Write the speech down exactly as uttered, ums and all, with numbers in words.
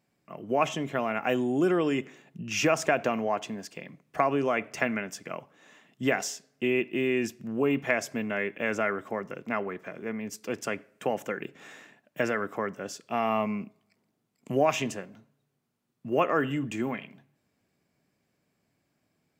Uh, Washington, Carolina. I literally just got done watching this game, probably like ten minutes ago. Yes, it is way past midnight as I record this. Not way past. I mean, it's, it's like twelve thirty as I record this. Um, Washington, what are you doing?